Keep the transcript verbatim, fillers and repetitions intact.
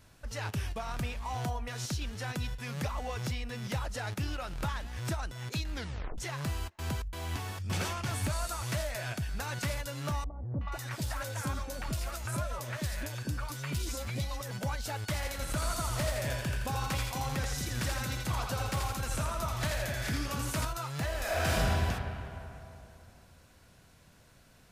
밤이 오면 심장이 뜨거워지는 여자, 그런 반전 있는 자. 너는 선어해, 낮에는 너만 원샷 때리는 선어해. 밤이 오면 심장이 터져버리는 선어해, 그런 선어해.